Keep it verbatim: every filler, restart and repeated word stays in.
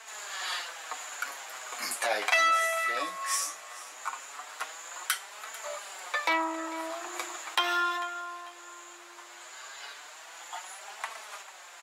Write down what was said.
Tighten things.